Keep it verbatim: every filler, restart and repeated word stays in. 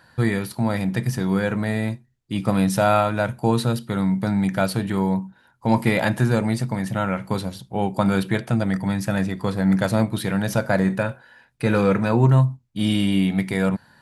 videos como de gente que se duerme y comienza a hablar cosas, pero en, pues, en mi caso yo como que antes de dormir se comienzan a hablar cosas o cuando despiertan también comienzan a decir cosas. En mi caso me pusieron esa careta que lo duerme a uno y me quedé dormido.